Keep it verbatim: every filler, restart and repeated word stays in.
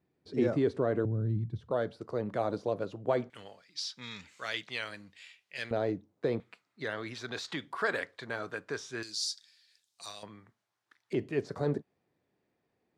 yeah. atheist writer where he describes the claim God is love as white noise, mm. right? You know, and and I think, you know, he's an astute critic to know that this is, um, it, it's a claim that